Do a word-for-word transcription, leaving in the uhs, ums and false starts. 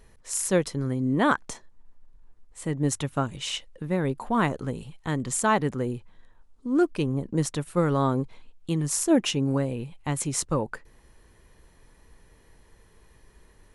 "Certainly not," said Mister Fyshe, very quietly and decidedly, looking at Mister Furlong in a searching way as he spoke.